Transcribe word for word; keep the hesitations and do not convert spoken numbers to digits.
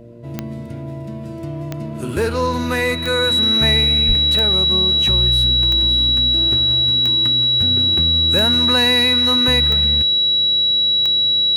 The little makers made terrible choices, then blame the maker.